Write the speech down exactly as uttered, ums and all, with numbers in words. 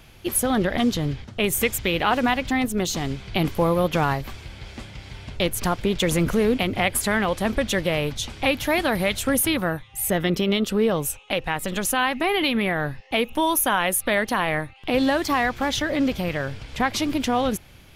eight-cylinder engine, a six-speed automatic transmission, and four-wheel drive. Its top features include an external temperature gauge, a trailer hitch receiver, seventeen inch wheels, a passenger side vanity mirror, a full-size spare tire, a low tire pressure indicator, traction control and